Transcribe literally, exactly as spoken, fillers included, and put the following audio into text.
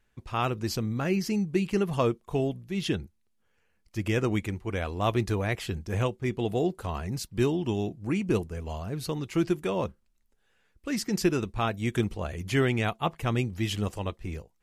part of this amazing beacon of hope called Vision. Together we can put our love into action to help people of all kinds build or rebuild their lives on the truth of God. Please consider the part you can play during our upcoming Vision-a-thon appeal.